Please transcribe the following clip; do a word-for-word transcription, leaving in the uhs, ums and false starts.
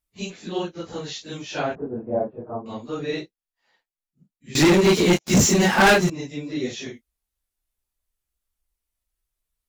Pink Floyd'la tanıştığım şarkıdır gerçek anlamda ve üzerimdeki etkisini her dinlediğimde yaşıyorum.